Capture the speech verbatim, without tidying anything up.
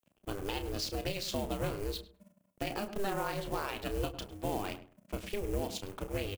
When the men in the smithy saw the runes, they opened their eyes wide and looked at the boy, for few Norsemen could read.